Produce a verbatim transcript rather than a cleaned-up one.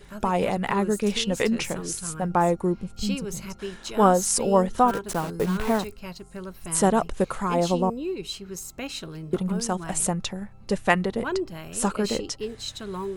by an aggregation of interests than by a group of principles, was, or thought itself, imperative, set up the cry of alarm, feeling himself a centre, defended it, succoured it,